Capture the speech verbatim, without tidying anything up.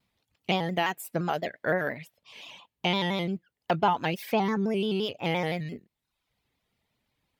and that's the Mother Earth. And about my family and